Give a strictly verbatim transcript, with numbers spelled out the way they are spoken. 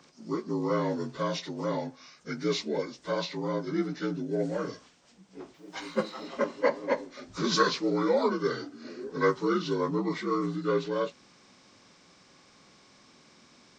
written around and passed around, and guess what? It's passed around. It even came to Walmart. Because that's where we are today. And I praise it. I remember sharing with you guys last